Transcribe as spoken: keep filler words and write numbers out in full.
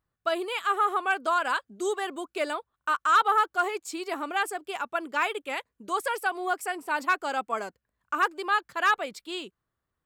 पहिने अहाँ हमर दौरा दू बेर बुक कयलहुँ आ आब अहाँ कहैत छी जे हमरासभकेँ अपन गाइडकेँ दोसर समूहक सङ्ग साझा करय पड़त। अहाँक दिमाग खराब अछि की?